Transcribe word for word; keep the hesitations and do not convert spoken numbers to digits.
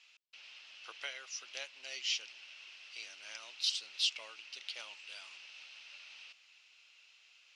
"Prepare for detonation," he announced and started the countdown.